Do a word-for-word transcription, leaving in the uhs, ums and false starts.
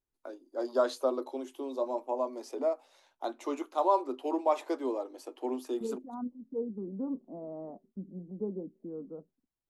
Yani yaşlarla konuştuğun zaman falan mesela hani çocuk tamam da torun başka diyorlar mesela. Torun sevgisi. Geçen bir şey duydum. E, dizide geçiyordu.